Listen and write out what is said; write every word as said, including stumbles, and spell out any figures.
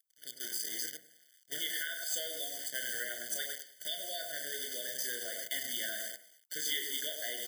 for the season. When you have so long to turn it around, it's like kind of why I've never really got into like N B A, because you you got eighty